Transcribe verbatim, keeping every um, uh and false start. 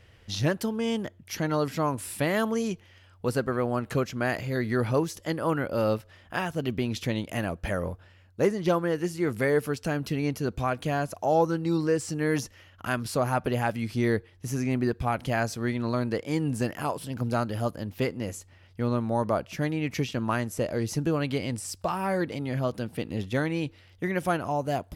Gentlemen, Train to Live Strong family, what's up everyone? Coach Matt here, your host and owner of Athletic Beings Training and Apparel. Ladies and gentlemen, if this is your very first time tuning into the podcast, all the new listeners, I'm so happy to have you here. This is going to be the podcast where you're going to learn the ins and outs when it comes down to health and fitness. You'll learn more about training, nutrition, and mindset, or you simply want to get inspired in your health and fitness journey. You're going to find all that